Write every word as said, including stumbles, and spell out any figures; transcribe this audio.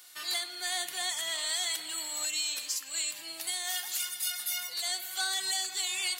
لما بقى نوري شوي بناح لف على غير